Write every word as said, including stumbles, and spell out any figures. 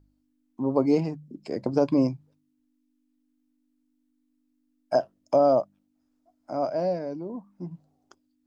بابا جاهز. ك- كانت بتاعت مين؟ اه اه, آه. الو